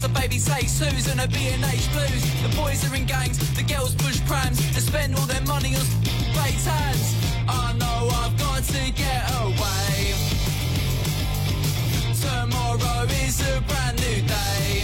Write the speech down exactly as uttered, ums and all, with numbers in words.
The baby say Susan or B and H blues. The boys are in gangs, the girls push prams and spend all their money on baits hands. I know I've got to get away. Tomorrow is a brand new day.